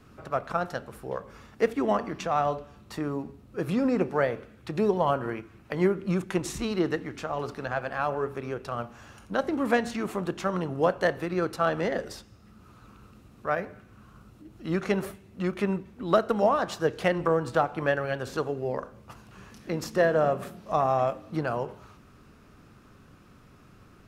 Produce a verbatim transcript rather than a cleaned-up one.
about content before. If you want your child to, if you need a break to do the laundry and you're, you've conceded that your child is going to have an hour of video time, nothing prevents you from determining what that video time is, right? You can, you can let them watch the Ken Burns documentary on the Civil War instead of, uh, you know,